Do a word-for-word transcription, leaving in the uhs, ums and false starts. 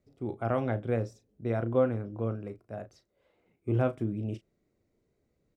to a wrong address, they are gone and gone like that. You'll have to initiate